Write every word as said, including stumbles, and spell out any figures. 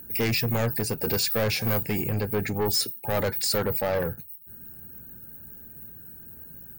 The mark is at the discretion of the individual's product certifier.